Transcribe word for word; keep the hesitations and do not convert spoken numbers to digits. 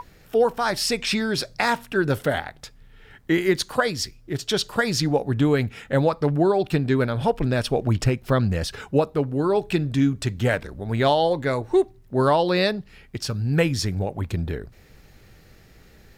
four, five, six years after the fact. It's crazy. It's just crazy what we're doing and what the world can do. And I'm hoping that's what we take from this, what the world can do together. When we all go, whoop, we're all in, it's amazing what we can do.